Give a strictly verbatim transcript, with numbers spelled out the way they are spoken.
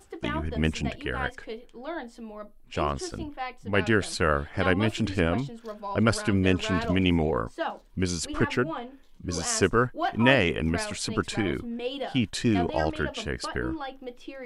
that you had mentioned so Garrick Johnson. My dear them. sir, had now, I mentioned him, I must have mentioned many more. So, Missus Pritchard, Missus Sibber, nay, and Mister Sibber too. He too altered Shakespeare.